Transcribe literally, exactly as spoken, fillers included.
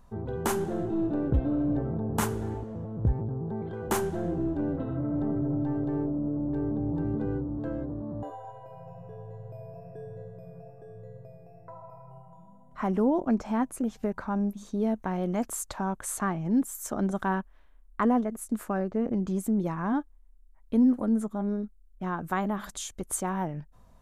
Hallo und herzlich willkommen hier bei Let's Talk Science zu unserer allerletzten Folge in diesem Jahr in unserem ja, Weihnachtsspezial.